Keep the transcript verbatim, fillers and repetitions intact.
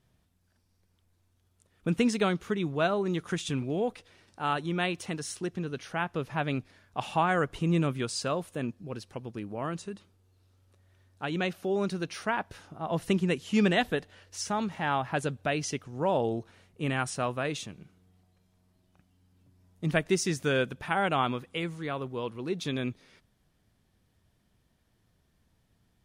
When things are going pretty well in your Christian walk, uh, you may tend to slip into the trap of having a higher opinion of yourself than what is probably warranted. Uh, you may fall into the trap uh, of thinking that human effort somehow has a basic role in our salvation. In fact, this is the, the paradigm of every other world religion, and